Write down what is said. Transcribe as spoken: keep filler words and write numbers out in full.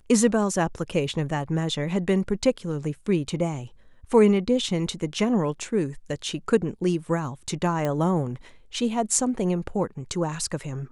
Isabel's application of that measure had been particularly free today, for in addition to the general truth that she couldn't leave Ralph to die alone, she had something important to ask of him.